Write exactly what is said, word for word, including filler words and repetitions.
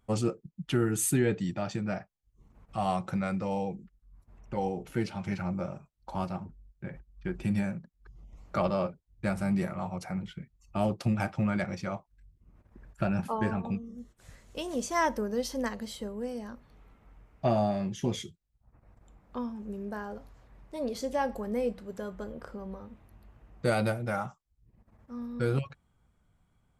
我是就是四月底到现在啊、可能都都非常非常的夸张，对，就天天搞到两三点，然后才能睡，然后通还通了两个宵，反正非常哦，恐怖。诶，你现在读的是哪个学位呀？嗯，硕士。哦，明白了。那你是在国内读的本科吗？对啊，对啊，对啊，所以嗯，说。